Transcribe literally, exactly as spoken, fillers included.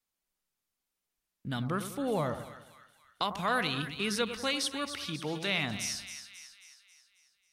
Number four. A party is a place where people dance.